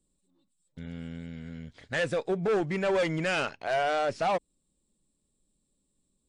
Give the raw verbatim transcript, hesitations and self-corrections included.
mm na so obo obi na wa nyina eh sa